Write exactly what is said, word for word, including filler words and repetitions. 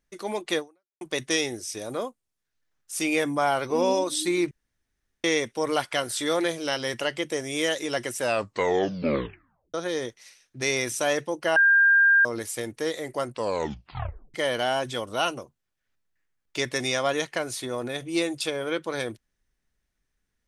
como que una competencia, ¿no? Sin embargo, Mm, sí, eh, por las canciones, la letra que tenía y la que se adaptó de, de esa época adolescente en cuanto a que era Giordano, que tenía varias canciones bien chéveres, por ejemplo.